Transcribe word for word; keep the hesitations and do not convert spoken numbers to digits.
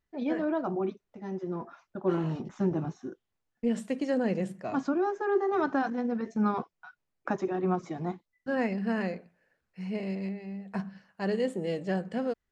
家の裏が森って感じのところに住んでます。いや、素敵じゃないですまあ、か。それはそれでね、また全然別の価値がありますよね。はいはい。へえ。あ、あれですね。じゃあ多分